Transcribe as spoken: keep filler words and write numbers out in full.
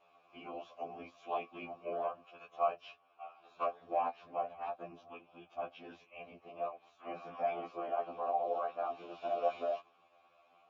feels only slightly warm to the touch. But watch what happens when he touches anything else. Instantaneously, I can put a hole right down to the center of it.